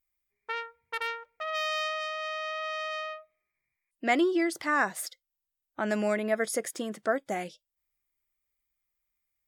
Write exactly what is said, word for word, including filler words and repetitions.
Many years passed. On the morning of her sixteenth birthday,